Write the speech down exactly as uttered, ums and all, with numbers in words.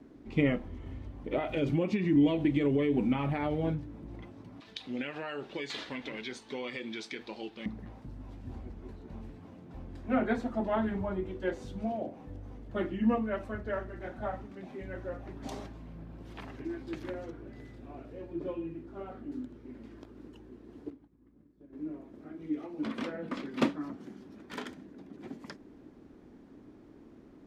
Can't, as much as you love to get away with not having one, whenever I replace a printer, I just go ahead and just get the whole thing. No, that's because I didn't want to get that small. But do you remember that printer I got, that copy machine I got before? It was only the copy machine. No, I need, I want faster than copy.